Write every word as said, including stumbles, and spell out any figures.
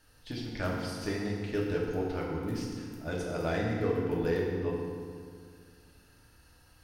Zwischenkampfszene kehrt der Protagonist als alleiniger Überlebender